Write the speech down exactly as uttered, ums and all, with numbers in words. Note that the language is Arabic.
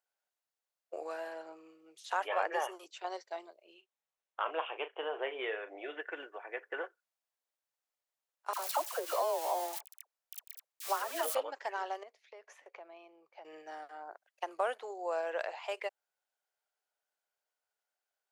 ومش عارفة بقى يعني ديزني تشانل كمان ولا ايه. عاملة حاجات كده زي ميوزيكلز وحاجات كده. اعتقد اه اه وعاملة فيلم كان على نتفليكس كمان، كان كان برضو حاجة